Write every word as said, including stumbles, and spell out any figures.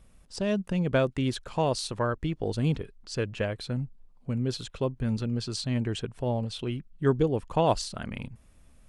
"Sad thing about these costs of our peoples, ain't it?" said Jackson, when Missus Clubpins and Missus Sanders had fallen asleep. "Your bill of costs, I mean."